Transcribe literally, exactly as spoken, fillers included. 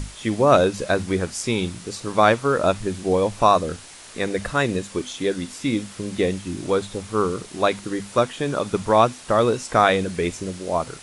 She was, as we have seen, the survivor of his royal father, and the kindness which she had received from Genji was to her like the reflection of the broad starlit sky in a basin of water.